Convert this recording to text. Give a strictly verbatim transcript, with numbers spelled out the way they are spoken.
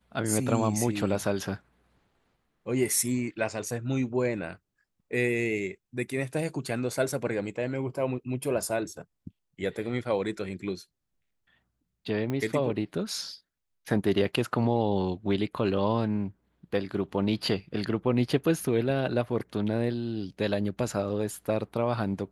A mí me trama Sí, mucho la sí. salsa. Oye, sí, la salsa es muy buena. Eh, ¿de quién estás escuchando salsa? Porque a mí también me gusta mu- mucho la salsa. Y ya tengo mis favoritos incluso. Yo de mis ¿Qué tipo? favoritos sentiría que es como Willy Colón del grupo Nietzsche. El grupo Nietzsche pues tuve la, la fortuna del, del año pasado de estar trabajando